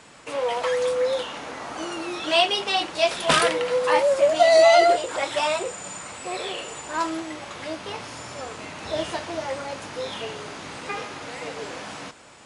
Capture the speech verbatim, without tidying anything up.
Maybe they just want us to be babies again. Um, Lucas, there's something I wanted to do for you.